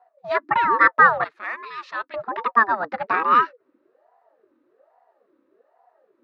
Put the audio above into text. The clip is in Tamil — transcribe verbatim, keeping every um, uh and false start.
எப்படி உங்க அப்பா உங்க ஃபேமிலியை ஷாப்பிங் கூட்டிட்டு போக ஒத்துக்கிட்டாரு?